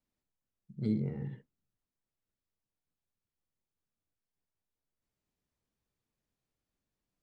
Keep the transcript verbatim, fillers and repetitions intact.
いいね。